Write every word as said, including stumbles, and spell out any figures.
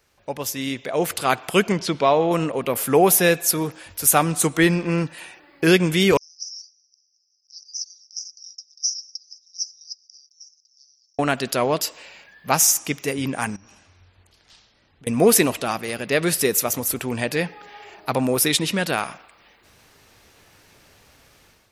ob er sie beauftragt, Brücken zu bauen oder Flosse zu, zusammenzubinden, irgendwie. Monate dauert, was gibt er ihnen an? Wenn Mose noch da wäre, der wüsste jetzt, was man zu tun hätte, aber Mose ist nicht mehr da.